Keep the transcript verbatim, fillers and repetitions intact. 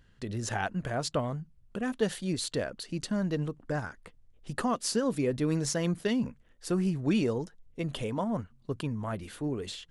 did his hat and passed on, but after a few steps he turned and looked back. He caught Sylvia doing the same thing, so he wheeled and came on, looking mighty foolish.